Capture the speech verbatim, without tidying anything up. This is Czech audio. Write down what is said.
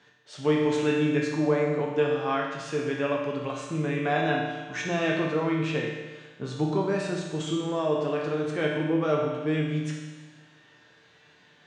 Svoji poslední desku Weighing of the Heart si vydala pod vlastním jménem, už ne jako Throwing Shade. Zvukově se posunula od elektronické klubové hudby víc